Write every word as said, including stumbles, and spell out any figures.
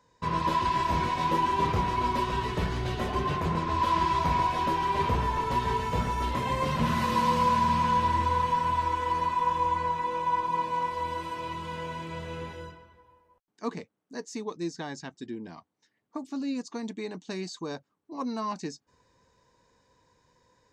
Okay, let's see what these guys have to do now. Hopefully it's going to be in a place where modern art is